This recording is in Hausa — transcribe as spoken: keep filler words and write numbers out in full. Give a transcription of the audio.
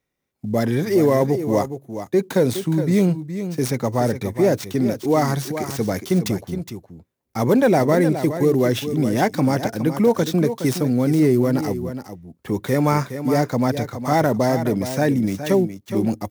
Ba da daɗewa ba kuwa dukkan su biyun sai suka fara tafiya cikin natsuwa har suka isa bakin teku. Abin da labarin ke koyarwa shi ne ya kamata a duk lokacin da kake son wani ya yi wani abu, to kai ma ya kamata ka fara bayar da misali mai kyau domin a